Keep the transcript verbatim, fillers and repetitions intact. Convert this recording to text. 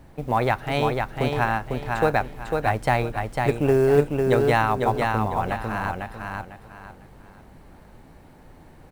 หมออยากให้คุณทาคุณทาช่วยแบบช่วยหายใจหายใจลึกๆยาวๆยาวๆหมอนะครับ